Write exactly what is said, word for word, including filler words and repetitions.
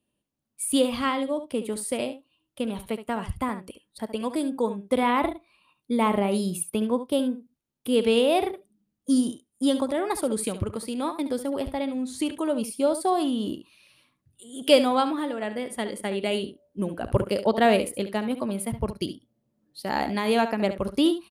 si es algo que yo sé que me afecta bastante. O sea, tengo que encontrar la raíz, tengo que, que ver y, y encontrar una solución, porque si no, entonces voy a estar en un círculo vicioso y, y que no vamos a lograr de sal, salir ahí nunca, porque otra vez, el cambio comienza es por ti. O sea, nadie va a cambiar por ti.